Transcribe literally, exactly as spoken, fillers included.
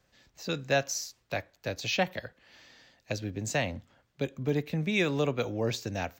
So that's that that's a sheker, as we've been saying. But but it can be a little bit worse than that